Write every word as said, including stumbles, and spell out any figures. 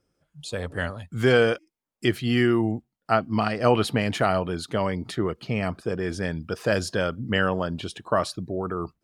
say, apparently. The if you, uh, my eldest man-child is going to a camp that is in Bethesda, Maryland, just across the border